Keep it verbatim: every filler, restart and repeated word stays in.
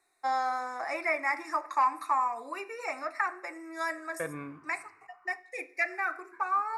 เออไอ้ไรนะที่เขาคล้องคออุ้ยพี่เห็นเขาทำเป็นเงินมาเป็นแม็กแม็กติดกันนะคุณปอ